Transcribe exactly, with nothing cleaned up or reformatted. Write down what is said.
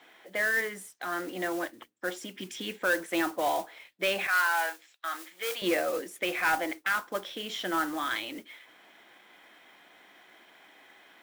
There is, um, you know, for C P T, for example, they have um, videos, they have an application online.